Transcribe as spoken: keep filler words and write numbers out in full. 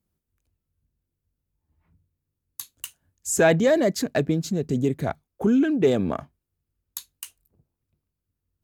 Sadiya na cin abincin da ta girka kullum da yamma.